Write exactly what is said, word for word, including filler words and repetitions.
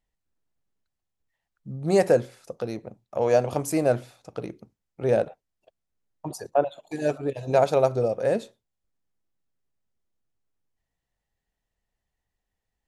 بمية ألف تقريبا، أو يعني بخمسين ألف تقريبا ريال. خمسين، معلش خمسين ألف ريال اللي عشرة آلاف دولار إيش؟